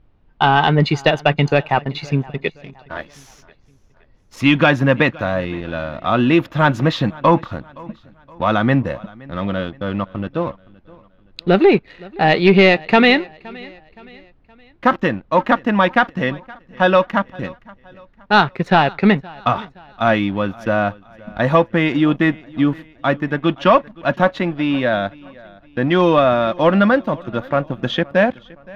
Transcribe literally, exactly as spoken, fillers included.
Uh, and then she steps back into her cab, and she seems in a good mood. Nice. See you guys in a bit. I'll, uh, I'll leave transmission open while I'm in there, and I'm gonna go knock on the door. Lovely. Uh, you hear, come in. Captain! Oh, Captain, my Captain! Hello, Captain. Ah, Kataib, come in. Ah, I was, uh, I hope uh, you did, you, I did a good job attaching the, uh, the new, uh, ornament onto the front of the ship there.